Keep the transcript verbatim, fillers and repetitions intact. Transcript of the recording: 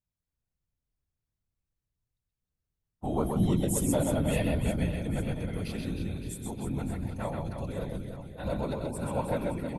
هو في بس مثلا بيعمل بيعمل بيعمل بيعمل اسلوبه المنهج بتاعه بالطريقه دي. انا بقول لك مثلا هو كان